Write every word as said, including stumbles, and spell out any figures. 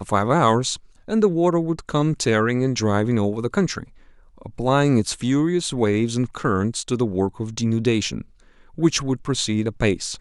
five hours, and the water would come tearing and driving over the country, applying its furious waves and currents to the work of denudation, which would proceed apace.